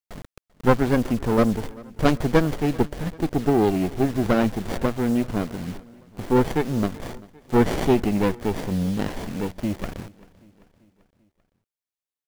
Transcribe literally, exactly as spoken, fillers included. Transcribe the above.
representing Columbus, trying to demonstrate the practicability of his design to discover a new continent, before certain monks were shaking their fists and gnashing their teeth at him.